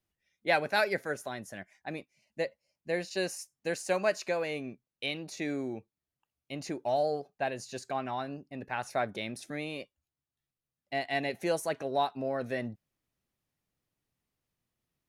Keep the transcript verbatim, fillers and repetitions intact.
Yeah, without your first line center. I mean, th- there's just there's so much going into into all that has just gone on in the past five games for me, and, and it feels like a lot more than